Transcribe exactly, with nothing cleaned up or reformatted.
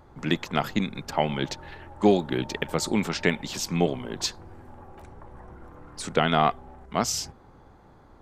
Blick nach hinten taumelt, gurgelt, etwas Unverständliches murmelt. Zu deiner... Was?